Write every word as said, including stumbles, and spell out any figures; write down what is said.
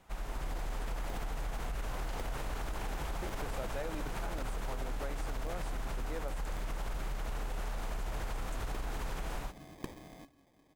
Teach us our daily dependence upon your grace and mercy to forgive us